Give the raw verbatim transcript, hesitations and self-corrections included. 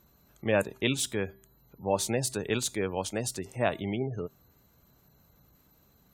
med at elske vores næste, elske vores næste her i menighed.